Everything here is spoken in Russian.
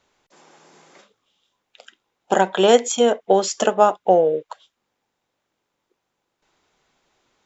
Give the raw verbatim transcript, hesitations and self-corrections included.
проклятие острова оук